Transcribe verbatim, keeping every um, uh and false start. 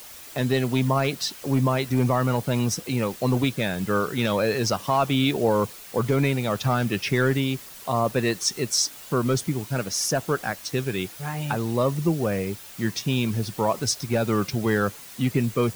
And then we might we might do environmental things, you know, on the weekend, or, you know, as a hobby, or or donating our time to charity. Uh, but it's it's for most people kind of a separate activity. Right. I love the way your team has brought this together to where you can both